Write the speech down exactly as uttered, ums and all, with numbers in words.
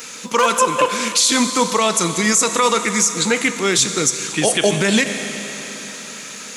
Procentų, šimtų procentų. Jis atrodo, kad jis, žinai kaip šitas, o, obelik